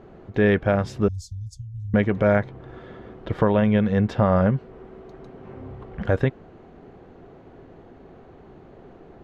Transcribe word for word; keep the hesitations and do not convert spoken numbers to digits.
day past this. Let's make it back to Ferlingen in time. I think